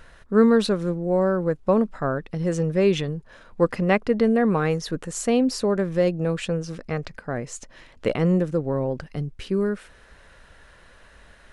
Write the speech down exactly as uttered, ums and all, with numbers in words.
Rumors of the war with Bonaparte and his invasion were connected in their minds with the same sort of vague notions of Antichrist, the end of the world, and pure